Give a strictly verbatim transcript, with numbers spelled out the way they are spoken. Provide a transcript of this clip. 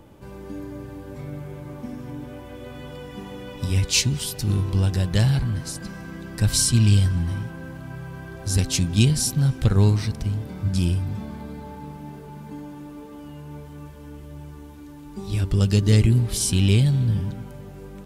Я чувствую благодарность ко Вселенной за чудесно прожитый день. Я благодарю Вселенную